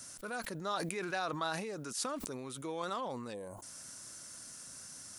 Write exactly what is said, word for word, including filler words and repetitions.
but I could not get it out of my head that something was going on there.